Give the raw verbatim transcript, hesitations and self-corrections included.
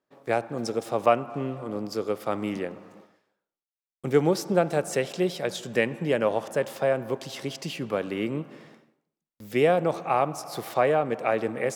wir hatten unsere Verwandten und unsere Familien. Und wir mussten dann tatsächlich als Studenten, die eine Hochzeit feiern, wirklich richtig überlegen, wer noch abends zur Feier mit all dem Essen